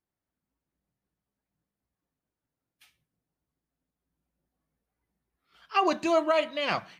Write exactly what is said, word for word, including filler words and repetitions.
I would do it right now.